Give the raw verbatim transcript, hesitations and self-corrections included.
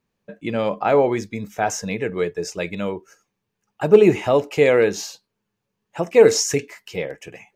you know, I've always been fascinated with this. Like, you know, I believe healthcare is healthcare is sick care today.